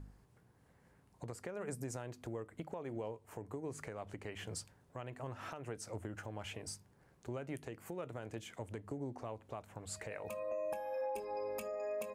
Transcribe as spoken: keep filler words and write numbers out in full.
Autoscaler is designed to work equally well for Google Scale applications running on hundreds of virtual machines, to let you take full advantage of the Google Cloud Platform scale.